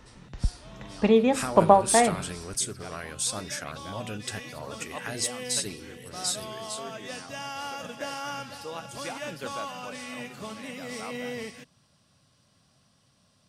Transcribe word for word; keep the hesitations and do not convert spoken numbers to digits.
Привет, However, поболтаем. Starting with Super Mario Sunshine, modern technology has been seen in the series.